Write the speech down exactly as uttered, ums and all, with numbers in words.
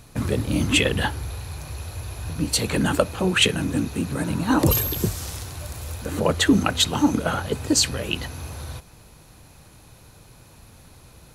I've been injured. Let me take another potion. I'm going to be running out before too much longer at this rate.